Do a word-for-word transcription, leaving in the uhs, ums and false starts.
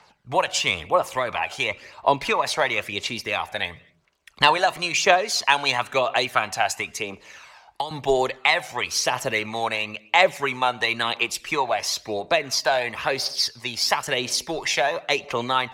What a tune, what a throwback here on Pure West Radio for your Tuesday afternoon. Now, we love new shows, and we have got a fantastic team on board every Saturday morning, every Monday night. It's Pure West Sport. Ben Stone hosts the Saturday Sports Show, eight till nine.